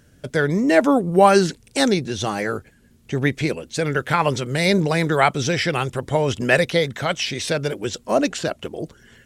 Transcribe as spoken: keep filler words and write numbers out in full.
but there never was any desire to repeal it. Senator Collins of Maine blamed her opposition on proposed Medicaid cuts. She said that it was unacceptable